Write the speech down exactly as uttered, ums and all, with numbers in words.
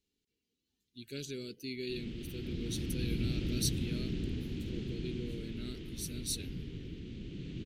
Ikasle bati gehien gustatuko zitzaiona argazkia krokodiloena izan zen.